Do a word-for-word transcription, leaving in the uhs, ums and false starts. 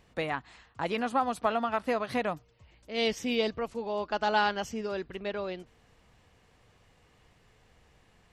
Europea. Allí nos vamos, Paloma García Ovejero. Eh, sí, el prófugo catalán ha sido el primero en